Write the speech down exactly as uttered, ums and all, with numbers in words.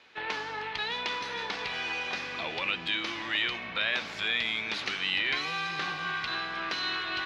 I wanna do real bad things with you.